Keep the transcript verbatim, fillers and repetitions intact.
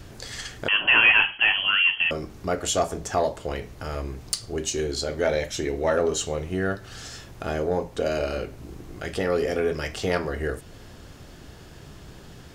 Um, Microsoft IntelliPoint, um, which is, I've got actually a wireless one here. I won't, uh, I can't really edit in my camera here.